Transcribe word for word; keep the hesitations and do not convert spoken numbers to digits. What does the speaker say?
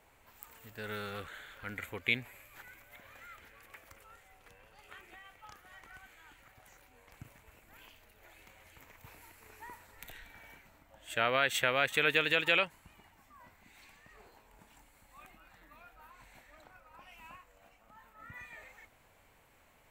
इधर under fourteen शाबाश शाबाश, चलो चलो चलो चलो।